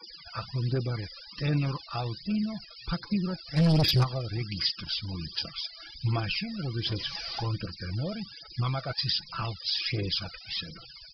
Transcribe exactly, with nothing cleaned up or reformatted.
აქვემდებარება ტენორ ალტინო, ფაქტიურად ტენორის მაღალ რეგისტრს მოიცავს. მაშინ, როდესაც კონტრტენორი მამაკაცის ალტს შეესატყვისება.